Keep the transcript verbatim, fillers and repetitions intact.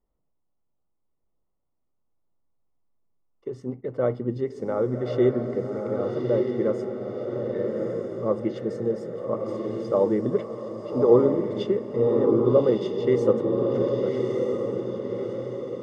Kesinlikle takip edeceksin abi. Bir de şeye de dikkat etmek lazım. Belki biraz eee, vazgeçmesine fa- sağlayabilir. Şimdi oyun içi, eee, uygulama içi şey satın alıyor çocuklar.